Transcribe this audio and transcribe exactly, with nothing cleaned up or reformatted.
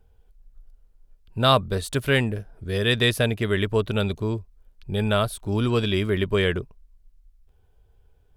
నా best friend వేరే దేశానికి వెళ్లిపోతున్నందుకు నిన్న స్కూల్ వదిలి వెళ్లిపోయాడు.